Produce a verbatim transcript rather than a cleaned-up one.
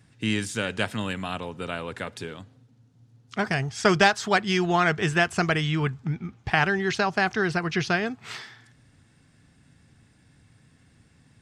he is uh, definitely a model that I look up to. Okay, so that's what you want to, is that somebody you would m- pattern yourself after? Is that what you're saying?